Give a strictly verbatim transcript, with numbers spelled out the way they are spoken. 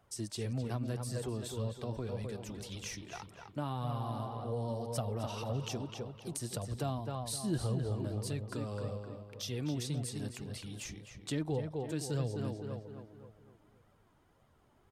是节目他们在制作的时候都会有一个主题曲啦。那我找了好久，一直找不到适合我们这个节目性质的主题曲，结果最适合我们